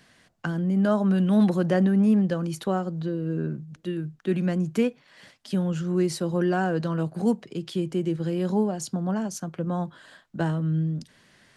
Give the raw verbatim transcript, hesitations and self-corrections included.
un énorme nombre d'anonymes dans l'histoire de, de, de l'humanité qui ont joué ce rôle-là euh, dans leur groupe et qui étaient des vrais héros à ce moment-là. Simplement, bah, hum,